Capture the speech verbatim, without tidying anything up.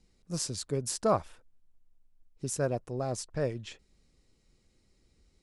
"This is good stuff," he said at the last page.